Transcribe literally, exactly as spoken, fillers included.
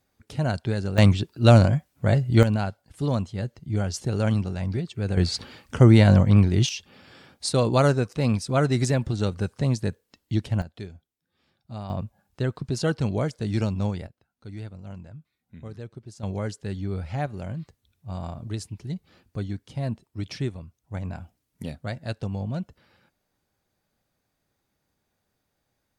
cannot do as a language learner, right? You're not fluent yet. You are still learning the language, whether it's Korean or English. So what are the things, what are the examples of the things that you cannot do? Um, there could be certain words that you don't know yet because you haven't learned them. Mm. Or there could be some words that you have learned uh, recently, but you can't retrieve them right now, yeah. right? At the moment.